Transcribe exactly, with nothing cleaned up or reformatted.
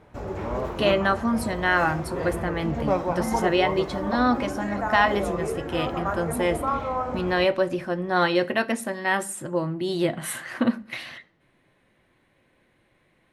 que no funcionaban supuestamente. Entonces habían dicho, no, que son los cables y no sé qué. Entonces mi novia pues dijo, no, yo creo que son las bombillas.